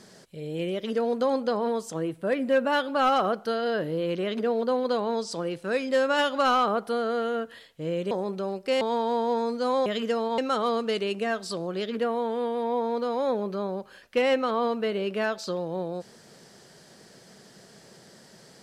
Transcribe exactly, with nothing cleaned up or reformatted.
Et les ridondondons sont les feuilles de barbatte, et les ridondondons sont les feuilles de barbatte, et les ridondons, les ridondons, et les garçons, les ridondondons, qu'aiment les garçons.